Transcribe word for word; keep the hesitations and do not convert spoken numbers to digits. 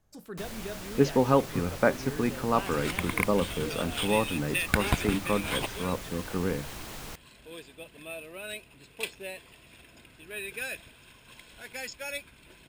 This will help you effectively collaborate with developers and coordinate cross-team projects throughout your career. Boys have got the motor running. Just push that. She's ready to go. Okay, Scotty.